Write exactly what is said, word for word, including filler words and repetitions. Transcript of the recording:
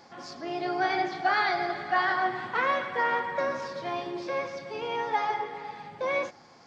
Sweeter when it's finally found. I've got the strangest feeling. There's